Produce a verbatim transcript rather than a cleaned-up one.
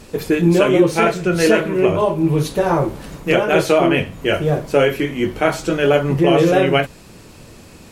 If the, no, so you no, passed an eleven plus. Modern was down. Yeah, that that's what I mean. Yeah. yeah. So if you, you passed an eleven plus, eleven and you went.